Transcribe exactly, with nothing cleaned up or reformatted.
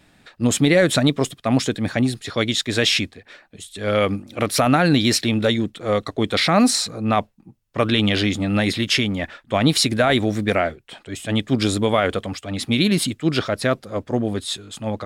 Но смиряются они просто потому, что это механизм психологической защиты. То есть э, рационально, если им дают э, какой-то шанс на продление жизни, на излечение, то они всегда его выбирают. То есть они тут же забывают о том, что они смирились, и тут же хотят пробовать снова